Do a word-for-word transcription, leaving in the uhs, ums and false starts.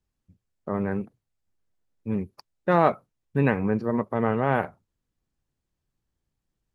ตอนนั้นอืมก็ในหนังมันจะประมาณประมาณว่า